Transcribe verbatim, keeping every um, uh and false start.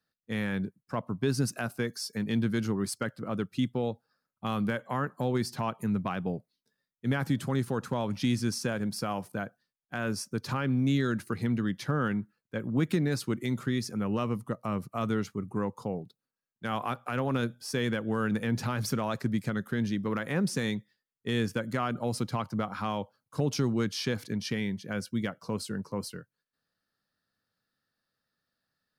and proper business ethics and individual respect of other people um, that aren't always taught in the Bible. In Matthew twenty-four twelve, Jesus said himself that as the time neared for him to return, that wickedness would increase and the love of, of others would grow cold. Now, I, I don't want to say that we're in the end times at all. I could be kind of cringy, but what I am saying is that God also talked about how culture would shift and change as we got closer and closer.